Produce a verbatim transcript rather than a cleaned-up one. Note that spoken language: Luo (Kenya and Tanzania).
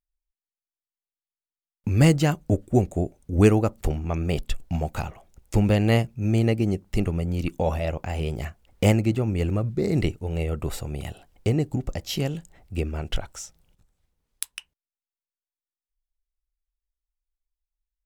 Meja Okuonko weroga thum mamit mokalo. Thumbe ne mine gi nyithindo manyiri ohero ahinya. En gi jomiel ma bende ong'eyo duso miel. En e grup achiel gi Mantrax.